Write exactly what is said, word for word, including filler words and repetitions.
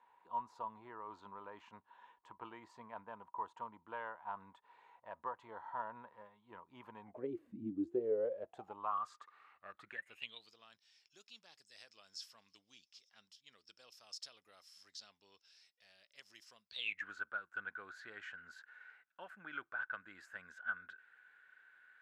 unsung heroes in relation to policing, and then of course Tony Blair and uh, Bertie Ahern, uh, you know, even in grief he was there uh, to the last uh, to get the thing over the line. Looking back at the headlines from the week, and you know, the Belfast Telegraph, for example, uh, every front page was about the negotiations. Often we look back on these things and